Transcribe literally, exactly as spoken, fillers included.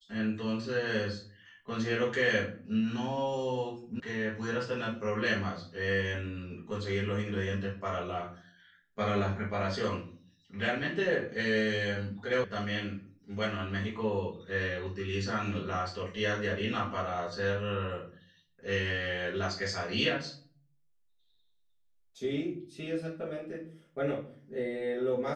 Entonces, considero que no que pudieras tener problemas en conseguir los ingredientes para la para la preparación. Realmente, em, creo que también, bueno, en México, eh, utilizan las tortillas de harina para hacer, eh, las quesadillas. Sí, sí, exactamente. Bueno, eh, lo más